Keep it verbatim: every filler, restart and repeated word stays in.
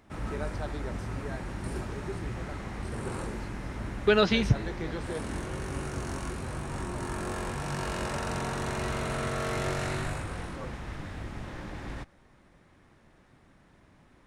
que era Charly García, ellos vinieron a conocer. Bueno, sí. De que ellos eran...